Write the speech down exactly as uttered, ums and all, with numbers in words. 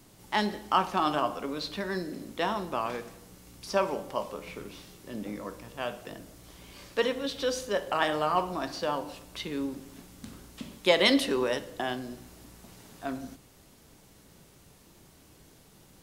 And I found out that it was turned down by several publishers in New York. It had been. But it was just that I allowed myself to get into it and, and